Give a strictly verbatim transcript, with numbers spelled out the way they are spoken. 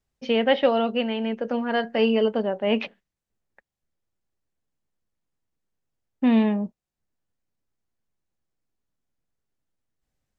चाहिए था शोरों की, नहीं नहीं तो तुम्हारा सही गलत हो जाता है एक। हम्म।